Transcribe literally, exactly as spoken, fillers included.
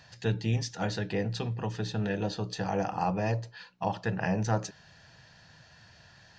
der Dienst als Ergänzung professioneller sozialer Arbeit auch den Einsatz